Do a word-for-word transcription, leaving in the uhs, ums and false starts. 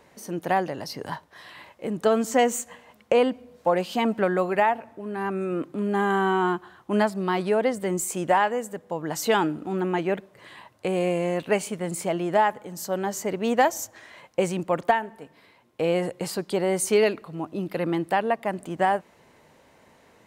central de la ciudad. Entonces, él, por ejemplo, lograr una, una, unas mayores densidades de población, una mayor eh, residencialidad en zonas servidas es importante. Eh, eso quiere decir el, como incrementar la cantidad